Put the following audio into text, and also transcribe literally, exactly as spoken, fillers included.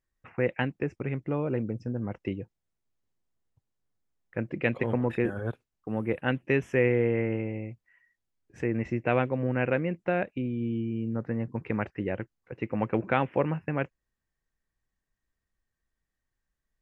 fue antes, por ejemplo, la invención del martillo. Que antes, que antes ¿Cómo como así? que, A ver. como que antes se se necesitaba como una herramienta y no tenían con qué martillar, ¿cachai? Como que buscaban formas de martillar